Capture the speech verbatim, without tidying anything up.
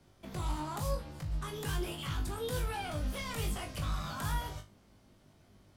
Ball, I'm running out on the road. There is a car.